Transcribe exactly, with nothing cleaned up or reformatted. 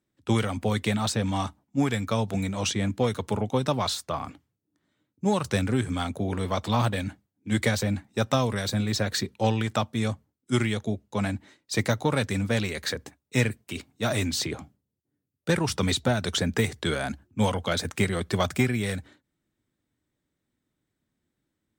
Tuiran poikien asemaa muiden kaupungin osien poikaporukoita vastaan. Nuorten ryhmään kuuluivat Lahden, Nykäsen ja Tauriaisen lisäksi Olli Tapio, Yrjö Kukkonen sekä Koretin veljekset Erkki ja Ensio. Perustamispäätöksen tehtyään nuorukaiset kirjoittivat kirjeen